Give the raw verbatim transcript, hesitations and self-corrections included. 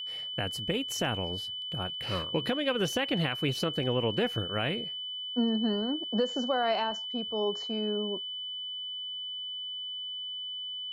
That's Bates Saddles dot com. Well, coming up in the second half, we have something a little different, right? Mm-hmm. This is where I asked people to